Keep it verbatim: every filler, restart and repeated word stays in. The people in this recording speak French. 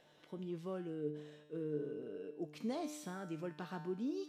Premier vol euh, au C N E S, hein, des vols paraboliques.